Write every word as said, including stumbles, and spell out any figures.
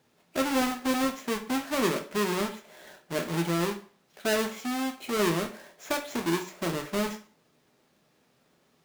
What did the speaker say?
Everyone who lives in Bukhara premiums will enjoy transitory subsidies for the first